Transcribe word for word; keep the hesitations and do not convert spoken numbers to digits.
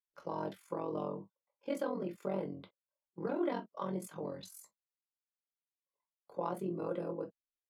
Claude Frollo, his only friend, rode up on his horse. Quasimodo